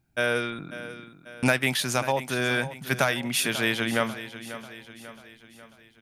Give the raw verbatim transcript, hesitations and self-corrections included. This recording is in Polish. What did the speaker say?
największe zawody. Wydaje mi się, że jeżeli miałem